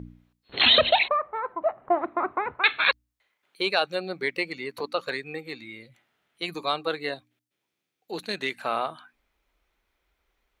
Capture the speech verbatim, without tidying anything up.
एक आदमी अपने बेटे के लिए तोता खरीदने के लिए एक दुकान पर गया। उसने देखा